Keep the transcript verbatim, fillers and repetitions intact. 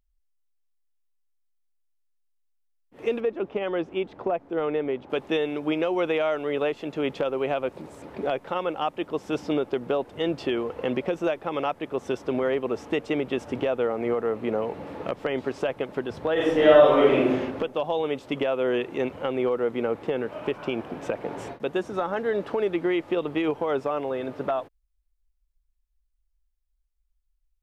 Individual cameras each collect their own image, but then we know where they are in relation to each other. We have a, a common optical system that they're built into, and because of that common optical system, we're able to stitch images together on the order of, you know, a frame per second for display scale, and we can put the whole image together in, on the order of, you know, ten or fifteen seconds. But this is a one hundred twenty degree field of view horizontally, and it's about